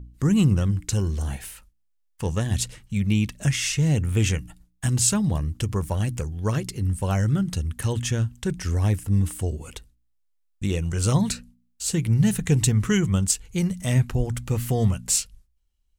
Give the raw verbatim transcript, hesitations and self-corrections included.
bringing them to life. For that, you need a shared vision and someone to provide the right environment and culture to drive them forward. The end result? Significant improvements in airport performance.